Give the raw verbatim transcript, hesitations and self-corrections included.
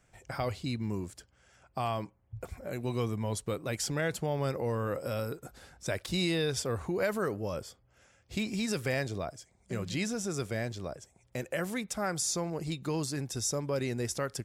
how he moved. Um, we'll go to the most, but like Samaritan woman or uh, Zacchaeus or whoever it was, he he's evangelizing. You know, mm-hmm. Jesus is evangelizing. And every time someone he goes into somebody and they start to